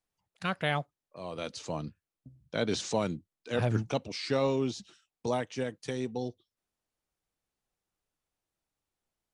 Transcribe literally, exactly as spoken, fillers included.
Cocktail. Oh, that's fun. That is fun. After a couple shows, blackjack table.